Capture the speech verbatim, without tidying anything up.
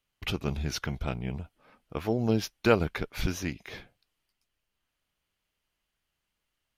Shorter than his companion, of almost delicate physique.